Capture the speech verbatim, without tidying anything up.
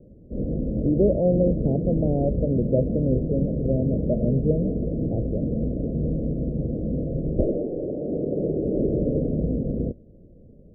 We were only half a mile from the destination when the engine happened.